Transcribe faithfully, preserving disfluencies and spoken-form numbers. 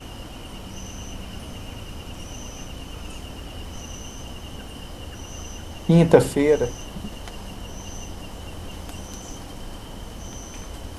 Quinta-feira.